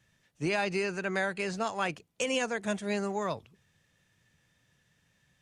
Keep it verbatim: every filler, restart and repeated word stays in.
The idea that America is not like any other country in the world.